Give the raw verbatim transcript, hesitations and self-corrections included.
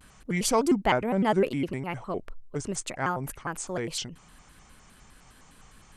We shall do better another evening, I hope, was Mister Allen's consolation.